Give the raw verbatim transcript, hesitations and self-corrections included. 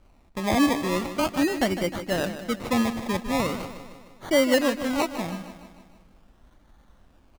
Surrender is what anybody gets first, it's then it's to oppose. So little to help them.